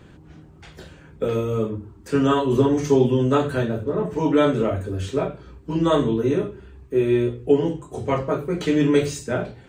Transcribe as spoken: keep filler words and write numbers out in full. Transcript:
e, tırnağın uzamış olduğundan kaynaklanan problemdir arkadaşlar. Bundan dolayı e, onu kopartmak ve kemirmek ister.